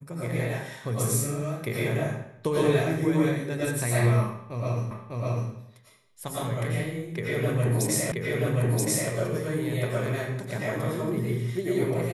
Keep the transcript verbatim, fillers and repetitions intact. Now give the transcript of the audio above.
Có nghĩa là hồi xưa kiểu tôi là dưới quê lên Sài Gòn, ờ ờ xong rồi cái kiểu mình cũng sẽ kiểu mình cũng sẽ tự với tự làm tất cả mọi thứ thì ví dụ